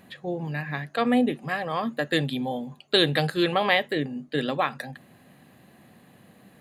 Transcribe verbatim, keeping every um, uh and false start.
ทุ่มนะคะ ก็ไม่ดึกมากเนาะ แต่ตื่นกี่โมง? ตื่นกลางคืนบ้างไหม? ตื่น ตื่นระหว่างกลาง